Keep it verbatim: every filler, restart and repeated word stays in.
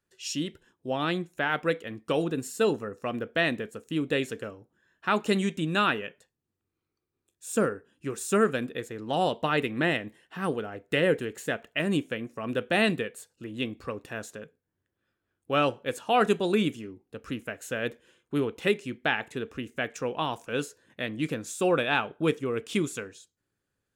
sheep, wine, fabric, and gold and silver from the bandits a few days ago. How can you deny it?" "Sir, your servant is a law-abiding man. How would I dare to accept anything from the bandits?" Li Ying protested. "Well, it's hard to believe you," the prefect said. "We will take you back to the prefectural office, and you can sort it out with your accusers."